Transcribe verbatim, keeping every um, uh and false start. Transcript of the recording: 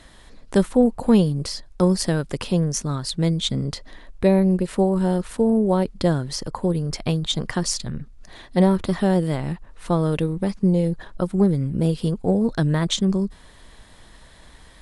The four queens, also of the kings last mentioned, bearing before her four white doves according to ancient custom, and after her there followed a retinue of women making all imaginable